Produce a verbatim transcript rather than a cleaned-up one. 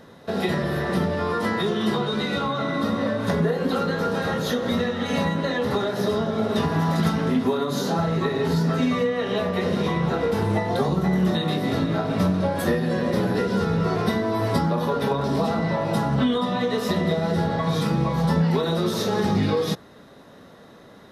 Un bombardeo dentro del pecho pide bien del corazón. Y Buenos Aires, tierra querida, donde mi vida terminaré. Bajo tu amparo no hay desengaños, buenos años.